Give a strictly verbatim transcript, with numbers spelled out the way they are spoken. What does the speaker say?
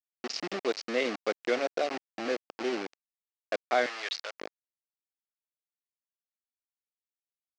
The city was named for Jonathan Smith Lewis, a pioneer settler.